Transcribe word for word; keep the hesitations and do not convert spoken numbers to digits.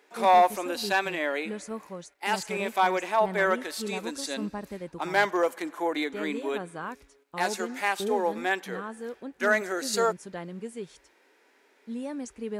call from the seminary asking if I would help Erica Stevenson, a member of Concordia Greenwood, as her pastoral mentor during her service.